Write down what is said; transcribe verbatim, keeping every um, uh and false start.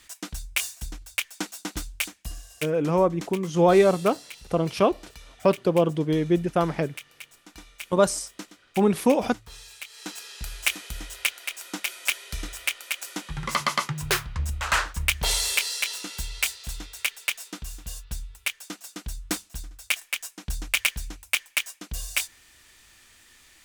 اللي هو بيكون صغير ده طرنشات، حط برضو بيدي طعم حلو وبس. ومن فوق حط